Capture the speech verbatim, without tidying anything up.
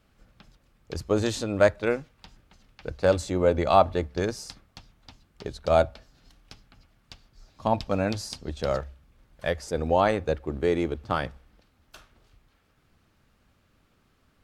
is position vector that tells you where the object is. It's got components which are x and y that could vary with time.